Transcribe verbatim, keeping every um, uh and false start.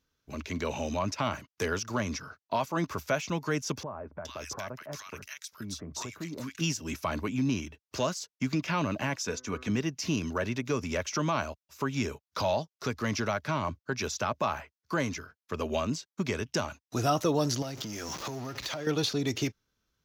one can go home on time. There's Grainger, offering professional-grade supplies backed by product experts, so you can quickly and easily find what you need. Plus, you can count on access to a committed team ready to go the extra mile for you. Call, click Grainger dot com, or just stop by. Grainger, for the ones who get it done. Without the ones like you, who work tirelessly to keep